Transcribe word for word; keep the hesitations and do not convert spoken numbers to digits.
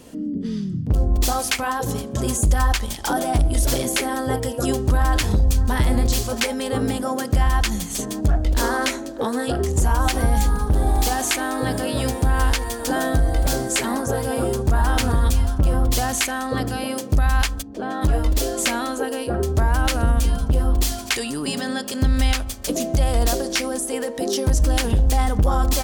False prophet, please stop it. All that you spit sound like a you problem. My energy forbid me to mingle with goblins. Uh, only you can solve it. That sound like a you problem. Sounds like a you problem. That sound like a you problem. Sounds like a you problem. Do you even look in the mirror? If you did, I bet you would see the picture is clearer. Better walk that.